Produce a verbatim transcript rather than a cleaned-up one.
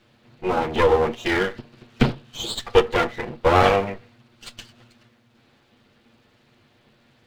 My yellow one here. Just clip down here on the bottom.